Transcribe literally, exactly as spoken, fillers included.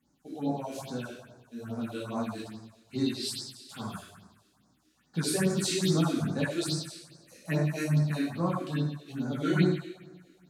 or after uh, underlined his time. Because that was his moment. That was, and, and, and God did, in a very